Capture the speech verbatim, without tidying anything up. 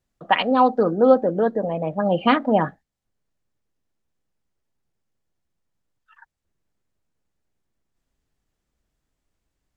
Cãi nhau tưởng lưa tưởng lưa từ ngày này sang ngày khác thôi à?